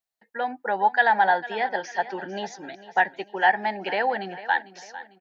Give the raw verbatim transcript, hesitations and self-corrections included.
El plom provoca la malaltia del saturnisme, particularment greu en infants.